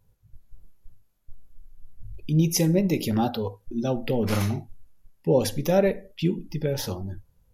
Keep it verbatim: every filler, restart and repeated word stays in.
Inizialmente chiamato "L'autodromo", può ospitare più di persone.